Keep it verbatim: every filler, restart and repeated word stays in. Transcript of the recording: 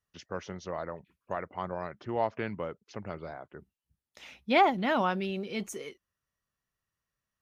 person, so I don't try to ponder on it too often, but sometimes I have to. Yeah, no, I mean, it's it